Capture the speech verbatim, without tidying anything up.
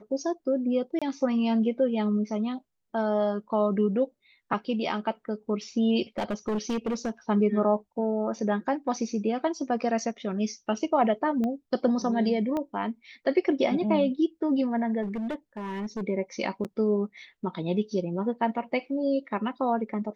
aku satu, dia tuh yang selengean gitu, yang misalnya eh, kalau duduk kaki diangkat ke kursi, ke atas kursi terus sambil Hmm. ngerokok. Sedangkan posisi dia kan sebagai resepsionis, pasti kalau ada tamu ketemu sama dia Hmm. dulu kan. Tapi kerjaannya kayak Mm-mm. gitu, gimana gak gedek kan si direksi aku tuh. Makanya dikirimlah ke kantor teknik, karena kalau di kantor